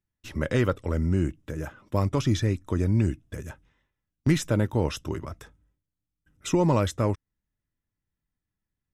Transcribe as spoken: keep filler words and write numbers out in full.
Me eivät ole myyttejä, vaan tosiseikkojen nyyttejä. Mistä ne koostuivat? Suomalaistaus